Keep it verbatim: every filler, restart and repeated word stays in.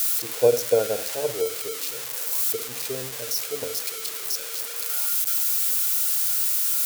Die Kreuzberger Taborkirche wird in Film als Thomaskirche bezeichnet.